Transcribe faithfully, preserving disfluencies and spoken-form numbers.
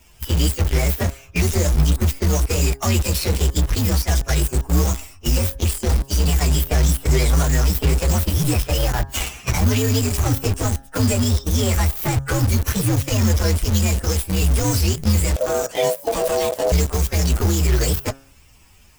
Et vice-classe, l'auteur du coup mortel en état de choc a été pris en charge par les secours. L'inspection générale des services de la gendarmerie s'est notamment saisie de l'affaire. Un Moléonais de trente-sept ans, condamné hier à cinq ans de prison ferme par le tribunal correctionnel d'Angers, nous apprend le site internet de le confrère du Courrier de l'Ouest.